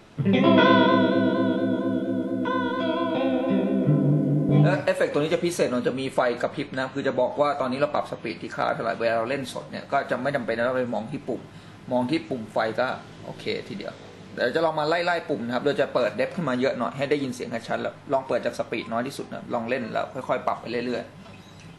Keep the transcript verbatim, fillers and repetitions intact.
และเอฟเฟกต์ตัวนี้จะพิเศษมันจะมีไฟกระพริบนะคือจะบอกว่าตอนนี้เราปรับสปีดที่ค่าเท่าไหร่เวลาเราเล่นสดเนี่ยก็จะไม่จำเป็นต้องไปมองที่ปุ่มมองที่ปุ่มไฟก็โอเคทีเดียวเดี๋ยวจะลองมาไล่ไล่ปุ่มนะครับเราจะเปิดเดฟขึ้นมาเยอะหน่อยให้ได้ยินเสียงชัดแล้วลองเปิดจากสปีดน้อยที่สุดนะลองเล่นแล้วค่อยๆปรับไปเรื่อย